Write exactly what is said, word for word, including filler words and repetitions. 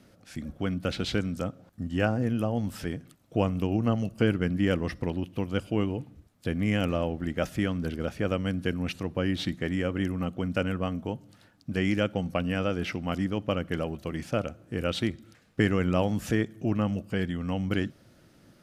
cincuenta sesenta, ya en la once, cuando una mujer vendía los productos de juego, tenía la obligación, desgraciadamente en nuestro país, si quería abrir una cuenta en el banco, de ir acompañada de su marido para que la autorizara. Era así. Pero en la once, una mujer y un hombre